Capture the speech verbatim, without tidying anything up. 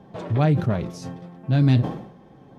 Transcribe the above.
Weigh crates. No matter